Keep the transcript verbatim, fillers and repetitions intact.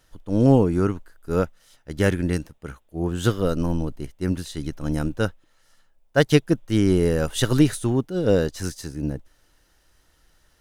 동호 유럽 그 자르근된 특별 고즈가 노노데 댐들시기 당냠다 다 체크티 시글릭 수도 치즈치즈나